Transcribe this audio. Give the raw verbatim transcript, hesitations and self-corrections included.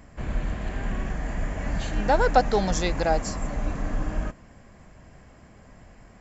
давай потом уже играть